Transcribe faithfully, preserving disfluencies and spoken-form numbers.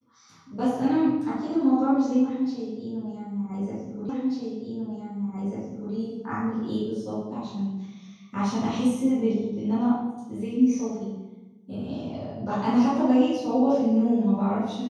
بس أنا م أكيد الموضوع مش زي ما إحنا شايفينه يعني، عايزاكِ تقولي ما إحنا شايفينه يعني، عايزاكِ تقولي لي أعمل إيه بالضبط عشان عشان أحس بال بإن أنا ذهني صافي، يعني ب أنا حتى باجد صعوبة في النوم، ما باعرفش